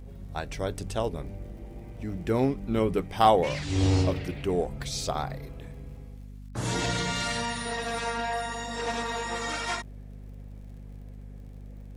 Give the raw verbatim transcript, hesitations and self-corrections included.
I tried to tell them, you don't know the power of the dork side.